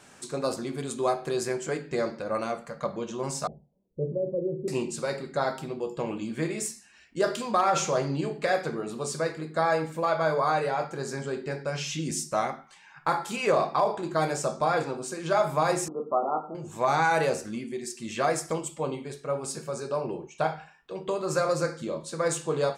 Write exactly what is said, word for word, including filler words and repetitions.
buscando as líveres do A trezentos e oitenta, aeronave que acabou de lançar. Então você vai fazer o seguinte, você vai clicar aqui no botão líveres, e aqui embaixo, ó, em New Categories, você vai clicar em Fly-by-Wire A trezentos e oitenta X, tá? Aqui, ó, ao clicar nessa página, você já vai se deparar com várias líveres que já estão disponíveis para você fazer download, tá? Então todas elas aqui, ó, você vai escolher a